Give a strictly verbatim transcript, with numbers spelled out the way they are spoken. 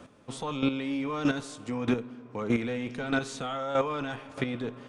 نصلي ونسجد وإليك نسعى ونحفد